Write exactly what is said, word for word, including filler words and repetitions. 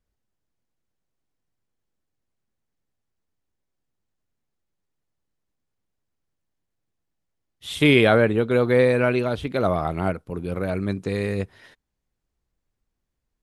Sí, a ver, yo creo que la Liga sí que la va a ganar, porque realmente